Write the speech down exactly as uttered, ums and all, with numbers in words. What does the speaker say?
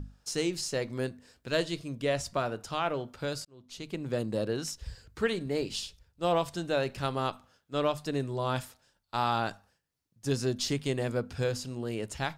Save segment, but as you can guess by the title, Personal Chicken Vendettas, pretty niche. Not often do they come up, not often in life uh, does a chicken ever personally attack